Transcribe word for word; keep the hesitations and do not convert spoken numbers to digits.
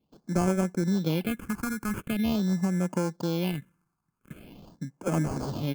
大学に合格させるとしても、日本の高校は、あの、